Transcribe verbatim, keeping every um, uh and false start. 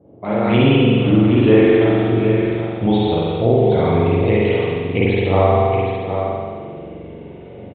Beim Gesellschaft, Gesellschaft, Muster, Aufgabe, Gesellschaft, Extra, Extra.